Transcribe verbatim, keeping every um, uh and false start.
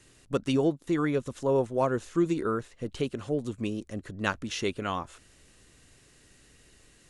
But the old theory of the flow of water through the earth had taken hold of me and could not be shaken off.